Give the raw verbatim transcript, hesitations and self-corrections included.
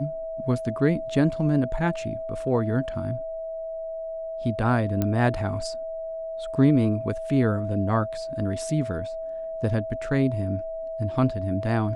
was the great gentleman Apache before your time. He died in the madhouse, screaming with fear of the narcs and receivers that had betrayed him and hunted him down.